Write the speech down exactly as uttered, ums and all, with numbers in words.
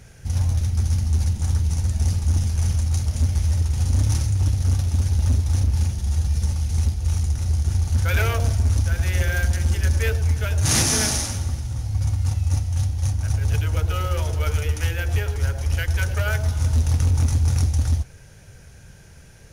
Alors, t'as des euh, qui la piste qui colle. Après ces deux voitures, on doit vérifier la piste. We have to check the track.